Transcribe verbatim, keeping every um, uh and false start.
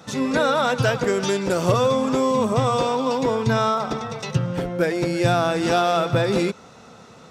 جناتك من هون وهونا بيا يا بي